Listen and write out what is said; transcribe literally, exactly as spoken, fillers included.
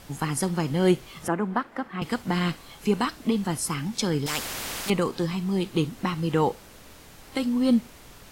và dông vài nơi, gió Đông Bắc cấp hai, cấp ba, phía Bắc đêm và sáng trời lạnh, nhiệt độ từ hai mươi đến ba mươi độ. Tây Nguyên,